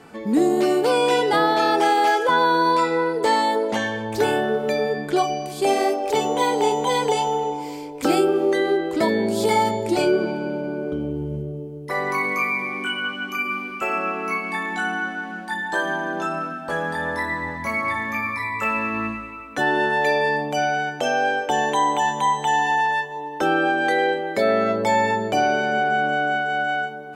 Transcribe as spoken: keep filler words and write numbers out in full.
Nu in alle landen klink, klokje, klingelingeling, klink, klokje, kling.